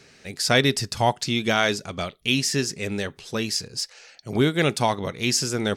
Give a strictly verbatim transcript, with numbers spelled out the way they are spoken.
Excited to talk to you guys about aces and their places. And we're going to talk about aces and their